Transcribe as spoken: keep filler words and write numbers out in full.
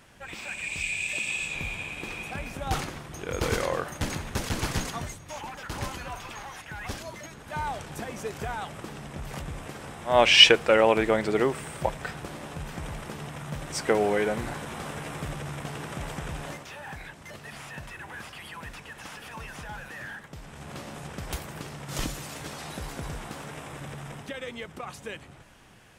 Yeah, they are. Oh shit, they're already going to the roof. Fuck. Let's go away then. Get in, you bastard!